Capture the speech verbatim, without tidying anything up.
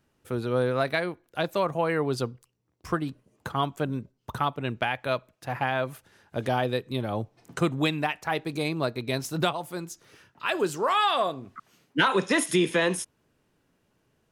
Like I, I thought Hoyer was a pretty confident, competent backup to have, a guy that, you know, could win that type of game, like against the Dolphins. I was wrong. Not with this defense.